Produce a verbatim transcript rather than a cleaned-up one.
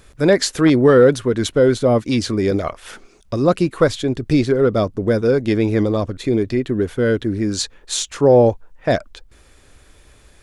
The next three words were disposed of easily enough. A lucky question to Peter about the weather, giving him an opportunity to refer to his straw hat.